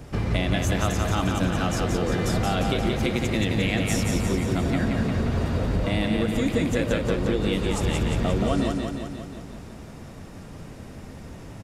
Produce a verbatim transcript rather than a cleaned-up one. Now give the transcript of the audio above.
And that's the House of Commons and the House of Lords. Uh, get your tickets in advance before you come here. And there were a few things that are really interesting. Uh, one is